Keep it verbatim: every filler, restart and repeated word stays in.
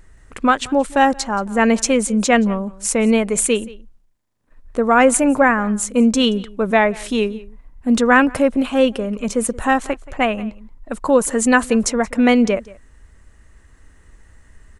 but much more fertile than it is in general so near the sea. The rising grounds, indeed, were very few, and around Copenhagen it is a perfect plain, of course has nothing to recommend it.